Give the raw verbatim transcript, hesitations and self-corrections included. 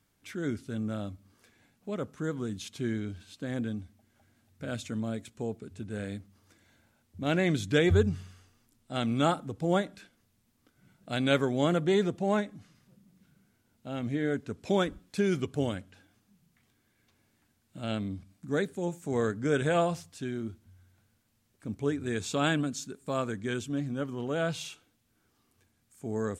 truth. And uh, what a privilege to stand in Pastor Mike's pulpit today. My name's David. I'm not the point. I never want to be the point. I'm here to point to the point. I'm grateful for good health to complete the assignments that Father gives me. Nevertheless, for